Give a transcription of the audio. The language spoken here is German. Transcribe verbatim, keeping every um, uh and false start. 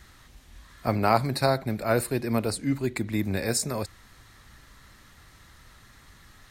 Am Nachmittag nimmt Alfred immer das übrig gebliebene Essen aus